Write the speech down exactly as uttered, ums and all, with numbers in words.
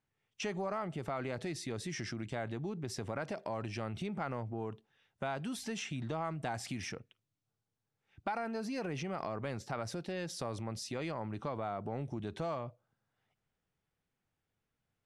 چه گوارا هم که فعالیت‌های سیاسیشو شروع کرده بود به سفارت آرژانتین پناه برد و دوستش هیلدا هم دستگیر شد. براندازی رژیم آربنز توسط سازمان سیای آمریکا و با اون کودتا